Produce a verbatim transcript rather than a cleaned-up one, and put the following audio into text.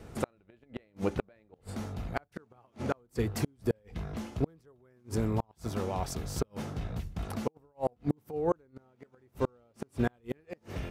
It's not a division game with the Bengals. After about, I would say, Tuesday, wins are wins and losses are losses. So overall, move forward and uh, get ready for uh, Cincinnati. And,